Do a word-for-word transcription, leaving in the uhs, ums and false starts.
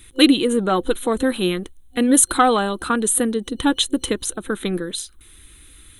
Lady Isabel put forth her hand, and Miss Carlyle condescended to touch the tips of her fingers.